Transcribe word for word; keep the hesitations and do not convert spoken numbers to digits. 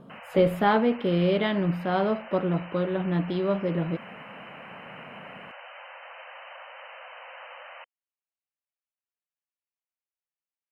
Se sabe que eran usados por los pueblos nativos de los